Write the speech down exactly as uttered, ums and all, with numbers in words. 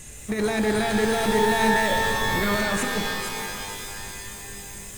They landed, landed, landed, landed. You know what else?